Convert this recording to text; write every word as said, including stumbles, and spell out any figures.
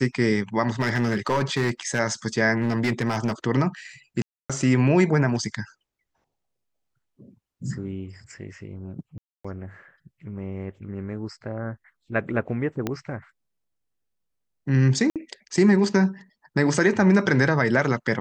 así que vamos manejando en el coche, quizás pues ya en un ambiente más nocturno, y así muy buena música. Sí, sí, sí, mu- buena. Me, me, me gusta. ¿La, la cumbia te gusta? Mm, sí, sí me gusta. Me gustaría también aprender a bailarla, pero